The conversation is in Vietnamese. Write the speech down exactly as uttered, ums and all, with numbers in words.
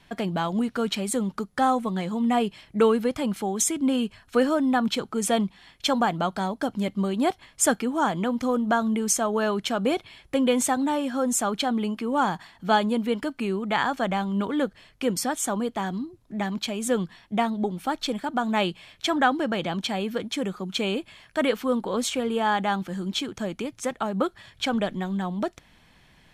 Cảnh báo nguy cơ cháy rừng cực cao vào ngày hôm nay đối với thành phố Sydney với hơn năm triệu cư dân. Trong bản báo cáo cập nhật mới nhất, Sở Cứu hỏa Nông thôn bang New South Wales cho biết, tính đến sáng nay, hơn sáu trăm lính cứu hỏa và nhân viên cấp cứu đã và đang nỗ lực kiểm soát sáu mươi tám đám cháy rừng đang bùng phát trên khắp bang này, trong đó mười bảy đám cháy vẫn chưa được khống chế. Các địa phương của Australia đang phải hứng chịu thời tiết rất oi bức trong đợt nắng nóng bất